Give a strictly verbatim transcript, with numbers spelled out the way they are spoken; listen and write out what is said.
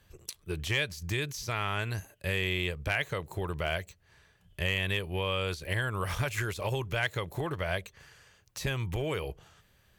the Jets did sign a backup quarterback, and it was Aaron Rodgers' old backup quarterback, Tim Boyle.